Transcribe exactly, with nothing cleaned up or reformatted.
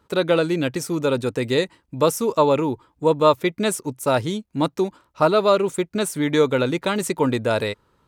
ಚಿತ್ರಗಳಲ್ಲಿ ನಟಿಸುವುದರ ಜೊತೆಗೆ, ಬಸು ಅವರು ಒಬ್ಬ ಫಿಟ್ನೆಸ್ ಉತ್ಸಾಹಿ ಮತ್ತು ಹಲವಾರು ಫಿಟ್ನೆಸ್ ವೀಡಿಯೊಗಳಲ್ಲಿ ಕಾಣಿಸಿಕೊಂಡಿದ್ದಾರೆ.